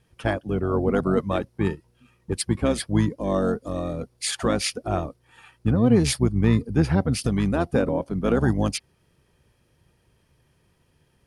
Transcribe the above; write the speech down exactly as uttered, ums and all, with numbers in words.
cat litter or whatever it might be. It's because we are uh, stressed out. You know what it is with me? This happens to me not that often, but every once